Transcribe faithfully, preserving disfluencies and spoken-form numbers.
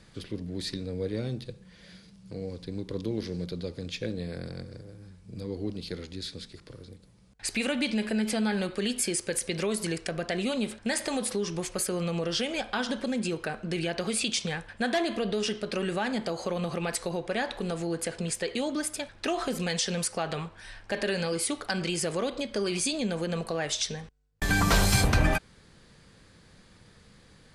Служба в усиленном варианте, вот, и мы продолжим это до окончания новогодних и рождественских праздников. Співробітники Національної поліції, спецпідрозділів та батальйонів нестимуть службу в посиленому режимі аж до понеділка, дев'ятого січня. Надалі продовжать патрулювання та охорону громадського порядку на вулицях міста і області трохи зменшеним складом. Катерина Лисюк, Андрій Заворотній, телевізійні новини Миколаївщини.